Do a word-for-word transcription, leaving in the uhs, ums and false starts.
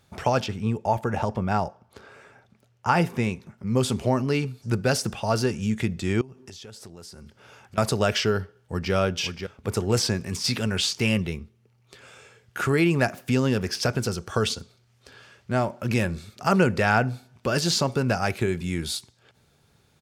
project and you offer to help them out. I think, most importantly, the best deposit you could do is just to listen, not to lecture or judge, or ju- but to listen and seek understanding, creating that feeling of acceptance as a person. Now, again, I'm no dad, but it's just something that I could have used.